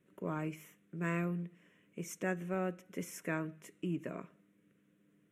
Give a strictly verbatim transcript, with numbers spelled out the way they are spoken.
gwaith mewn eisteddfod disgownt iddo.